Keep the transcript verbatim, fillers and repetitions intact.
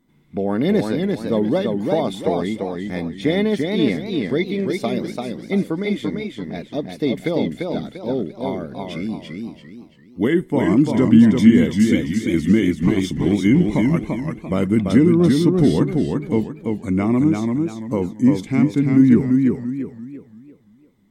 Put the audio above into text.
Born Innocent, Innocent the Red, the Red Cross story, story, and Janice Ian, Ian breaking, breaking silence. silence. Information, Information at upstate films dot org. Waveforms W G X C is made possible in part by the generous support of Anonymous of East Hampton, New York.